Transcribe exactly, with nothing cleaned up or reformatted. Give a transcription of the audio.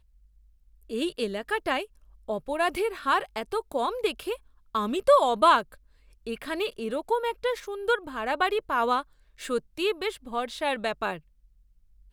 এই এলাকাটায় অপরাধের হার এত কম দেখে আমি তো অবাক! এখানে এরকম একটা সুন্দর ভাড়া বাড়ি পাওয়া সত্যিই বেশ ভরসার ব্যাপার।